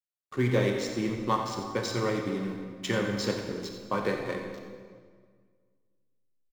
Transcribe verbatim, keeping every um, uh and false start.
predates the influx of Bessarabian German settlers by decades.